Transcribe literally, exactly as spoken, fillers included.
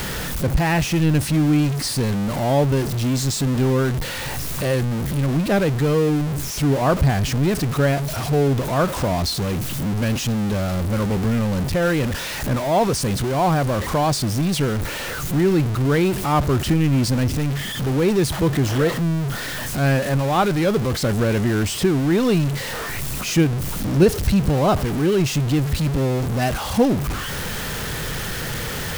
the Passion in a few weeks and all that Jesus endured. And, you know, we got to go through our passion. We have to grab hold our cross, like you mentioned, uh, Venerable Bruno Lanteri and, and all the saints. We all have our crosses. These are really great opportunities. And I think the way this book is written, uh, and a lot of the other books I've read of yours too, really should lift people up. It really should give people that hope